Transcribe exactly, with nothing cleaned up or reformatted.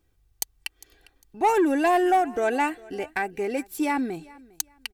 Bɔlula lɔ ɖɔ la le agelétia me.